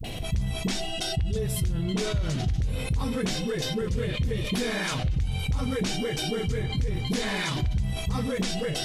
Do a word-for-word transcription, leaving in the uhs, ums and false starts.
Listen and learn. I rip, rip, rip, rip it down. I rip, rip, rip, rip it down. I rip, rip.